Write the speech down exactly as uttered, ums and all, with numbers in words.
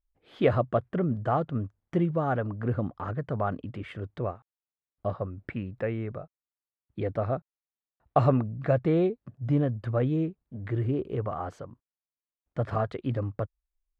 ह्यः पत्रं दातुं त्रिवारं गृहम् आगतवान् इति श्रुत्वा अहं भीत एव, यतः अहं गते दिनद्वये गृहे एव आसम्, तथा च इदं पत्रम्